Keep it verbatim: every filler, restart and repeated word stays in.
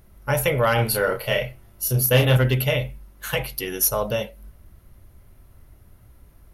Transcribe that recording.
I think rhymes are okay, since they never decay. I could do this all day.